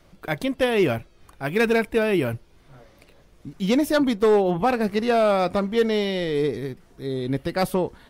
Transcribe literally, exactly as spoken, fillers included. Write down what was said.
¿a quién te va a llevar? ¿A qué lateral te va a llevar? Y en ese ámbito, Vargas quería también, eh, eh, en este caso,